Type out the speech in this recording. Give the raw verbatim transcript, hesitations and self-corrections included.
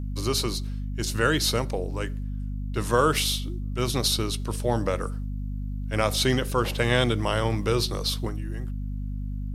This is, it's very simple. Like, diverse businesses perform better. And I've seen it firsthand in my own business. When you